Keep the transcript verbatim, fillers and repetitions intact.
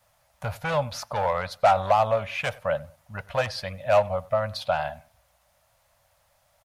The film score is by Lalo Schifrin, replacing Elmer Bernstein.